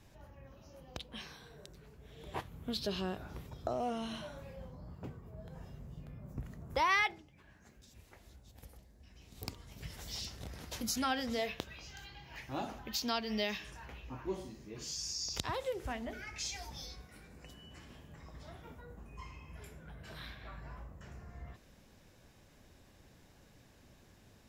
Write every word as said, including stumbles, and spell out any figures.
Where's the hat? Uh, Dad! It's not in there. Huh? It's not in there. Of course it is. I didn't find it.